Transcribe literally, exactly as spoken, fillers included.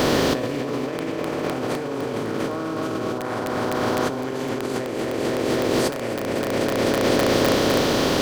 that he would wait until he returned to the ground from which he was taken, saying,